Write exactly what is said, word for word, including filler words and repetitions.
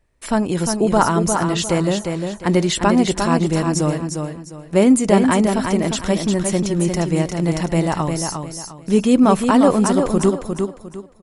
Fang Ihres Oberarms an der Stelle, an der die Spange getragen werden soll. Wählen Sie dann einfach den entsprechenden Zentimeterwert in der Tabelle aus. Wir geben auf alle unsere Produkte